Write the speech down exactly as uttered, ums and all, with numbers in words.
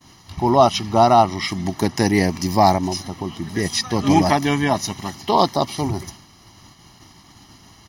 Cu luat și garajul și bucătărie de vară, am avut acolo pe beci, tot. Munca de o viață, practic. Tot, absolut.